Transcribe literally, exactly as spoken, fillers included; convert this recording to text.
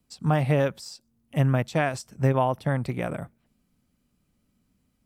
my hips, and my chest, they've all turned together.